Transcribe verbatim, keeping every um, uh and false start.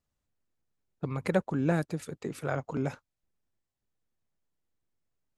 طب ما كده كلها تف... تقفل على كلها.